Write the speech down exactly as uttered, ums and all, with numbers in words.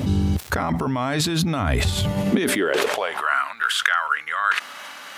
Compromise is nice if you're at the playground or scouring yard.